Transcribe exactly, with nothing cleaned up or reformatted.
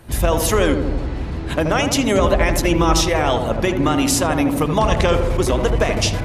fell through. A nineteen-year-old Anthony Martial, a big money signing from Monaco, was on the bench